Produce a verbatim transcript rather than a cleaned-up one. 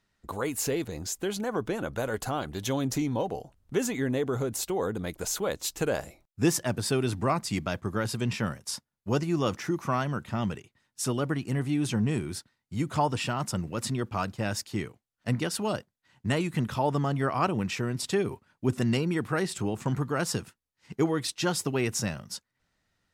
Great savings. There's never been a better time to join T-Mobile. Visit your neighborhood store to make the switch today. This episode is brought to you by Progressive Insurance. Whether you love true crime or comedy, celebrity interviews or news, you call the shots on what's in your podcast queue. And guess what? Now you can call them on your auto insurance too with the Name Your Price tool from Progressive. It works just the way it sounds.